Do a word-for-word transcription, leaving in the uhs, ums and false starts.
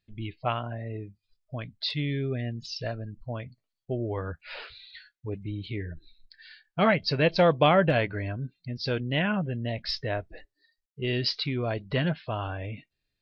be five point two and seven point four would be here. Alright, so that's our bar diagram, and so now the next step is to identify